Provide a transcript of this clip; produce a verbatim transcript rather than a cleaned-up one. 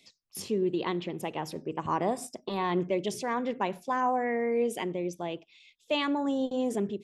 to the entrance, I guess, would be the hottest. And they're just surrounded by flowers, and there's like families and people